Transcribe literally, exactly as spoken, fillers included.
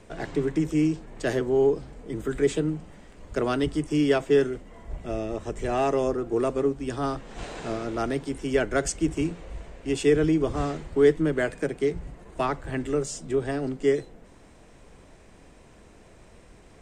activity थी, चाहे वो इन्फिल्ट्रेशन करवाने की थी या फिर हथियार और गोला बारूद यहाँ लाने की थी या ड्रग्स की थी, ये शेर अली वहाँ कुवैत में बैठ कर के पाक हैंडलर्स जो हैं उनके